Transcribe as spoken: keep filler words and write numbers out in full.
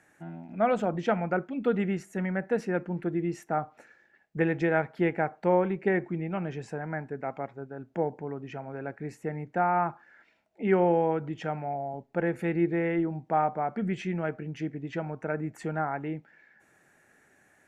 mm, non lo so, diciamo dal punto di vista, se mi mettessi dal punto di vista delle gerarchie cattoliche, quindi non necessariamente da parte del popolo, diciamo, della cristianità, io, diciamo, preferirei un papa più vicino ai principi, diciamo, tradizionali,